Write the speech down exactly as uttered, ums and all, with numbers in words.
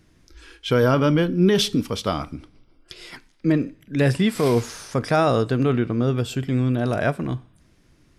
Så jeg har været med næsten fra starten. Men lad os lige få forklaret dem, der lytter med, hvad Cykling Uden Alder er for noget.